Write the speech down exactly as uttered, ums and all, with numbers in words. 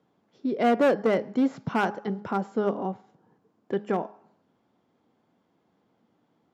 He added that this part and parcel of the job